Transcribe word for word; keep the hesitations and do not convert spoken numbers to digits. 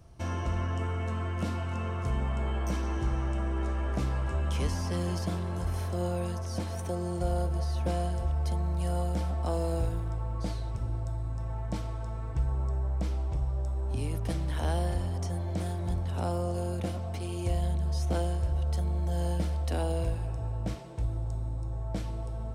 Kisses on the foreheads if the love is wrapped in your arms. You've been hiding them in hollowed out pianos left in the dark.